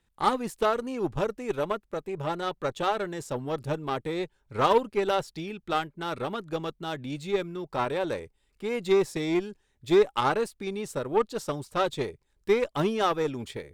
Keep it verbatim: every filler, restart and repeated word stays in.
આ વિસ્તારની ઉભરતી રમત પ્રતિભાના પ્રચાર અને સંવર્ધન માટે રાઉરકેલા સ્ટીલ પ્લાન્ટના રમતગમતના ડીજીએમનું કાર્યાલય કે જે સેઈલ, જે આરએસપીની સર્વોચ્ચ સંસ્થા છે, તે અહીં આવેલું છે.